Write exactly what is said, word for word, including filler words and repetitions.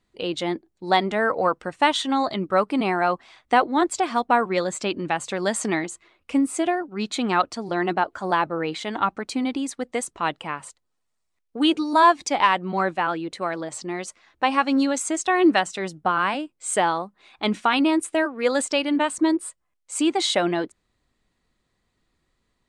agent, lender, or professional in Broken Arrow that wants to help our real estate investor listeners, consider reaching out to learn about collaboration opportunities with this podcast. We'd love to add more value to our listeners by having you assist our investors buy, sell, and finance their real estate investments. See the show notes.